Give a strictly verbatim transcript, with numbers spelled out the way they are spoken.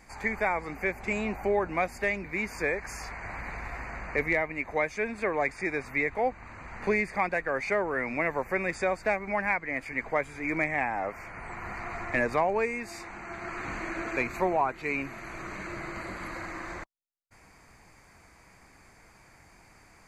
two thousand fifteen Ford Mustang V six. If you have any questions or like to see this vehicle, please contact our showroom. One of our friendly sales staff will be more than happy to answer any questions that you may have. And as always, thanks for watching.